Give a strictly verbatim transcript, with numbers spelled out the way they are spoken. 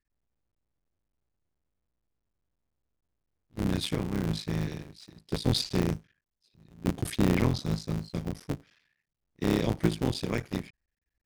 Bien sûr, oui, c'est, c'est- de toute façon, c'est, c'est- de confiner les gens, ça, ça, ça rend fou. Et en plus, bon, c'est vrai que les